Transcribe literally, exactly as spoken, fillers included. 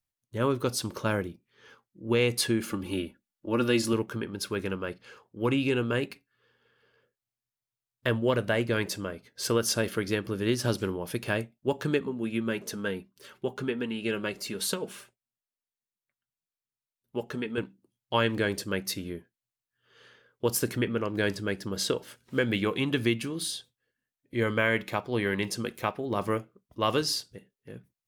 Now we've got some clarity. Where to from here? What are these little commitments we're going to make? What are you going to make? And what are they going to make? So let's say, for example, if it is husband and wife, okay, what commitment will you make to me? What commitment are you going to make to yourself? What commitment I am going to make to you? What's the commitment I'm going to make to myself? Remember, you're individuals, you're a married couple, or you're an intimate couple, lover, lovers, yeah,